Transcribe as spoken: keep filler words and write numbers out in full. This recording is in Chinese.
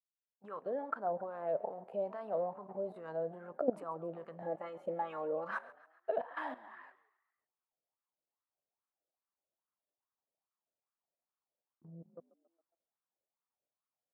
有的人可能会 OK， 但有的人会不会觉得就是更焦虑的跟他在一起慢悠悠的？嗯。